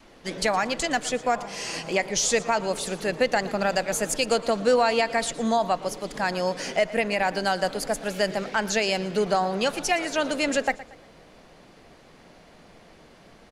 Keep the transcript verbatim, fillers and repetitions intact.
Działanie, czy na przykład, jak już padło wśród pytań Konrada Piaseckiego, to była jakaś umowa po spotkaniu premiera Donalda Tuska z prezydentem Andrzejem Dudą. Nieoficjalnie z rządu wiem, że tak